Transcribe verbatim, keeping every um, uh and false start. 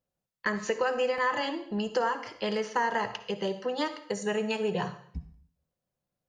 Antzekoak diren arren, mitoak, elezaharrak eta ipuinak ezberdinak dira.